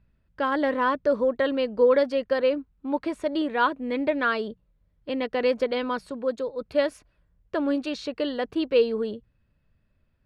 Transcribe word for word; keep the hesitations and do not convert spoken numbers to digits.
काल्ह राति होटल में गोड़ जे करे मूंखे सॼी राति निंड न आई। इन करे जॾहिं मां सुबुह जो उथियसि, त मुंहिंजी शिकिल लथी पेई हुई।